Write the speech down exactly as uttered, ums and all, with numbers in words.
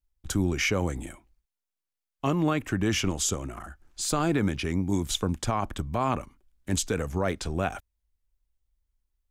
tool is showing you. Unlike traditional sonar, side imaging moves from top to bottom instead of right to left.